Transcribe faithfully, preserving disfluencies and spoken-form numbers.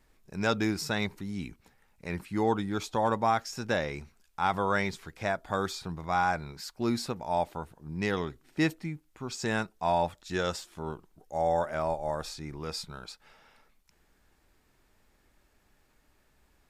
and they'll do the same for you. And if you order your starter box today, I've arranged for Cat Purse to provide an exclusive offer of nearly fifty percent off just for R L R C listeners.